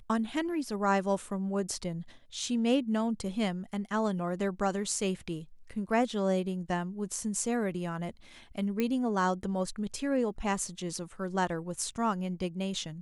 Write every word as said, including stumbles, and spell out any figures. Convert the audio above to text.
On Henry's arrival from Woodston, she made known to him and Eleanor their brother's safety, congratulating them with sincerity on it, and reading aloud the most material passages of her letter with strong indignation.